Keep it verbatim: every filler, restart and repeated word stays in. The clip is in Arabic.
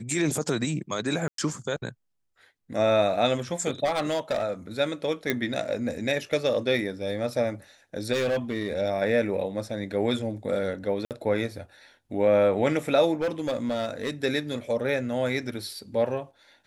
جيل الفتره دي، ما دي اللي احنا بنشوفه فعلا. آه، انا بشوف الصراحه ان هو ك- زي ما انت قلت بيناقش كذا قضيه، زي مثلا ازاي يربي آه، عياله، او مثلا يجوزهم آه، جوازات كويسه، و... وانه في الاول برضو ما, ما ادى لابنه الحريه ان هو يدرس بره،